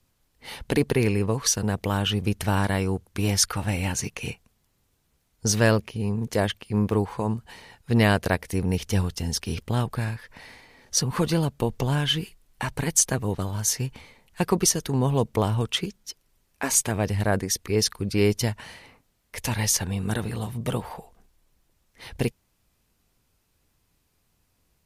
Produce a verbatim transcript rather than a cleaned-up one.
Pri prílivoch sa na pláži vytvárajú pieskové jazyky. S veľkým, ťažkým bruchom v neatraktívnych tehotenských plavkách som chodila po pláži a predstavovala si, ako by sa tu mohlo plahočiť a stavať hrady z piesku dieťa, ktoré sa mi mrvilo v bruchu. Pri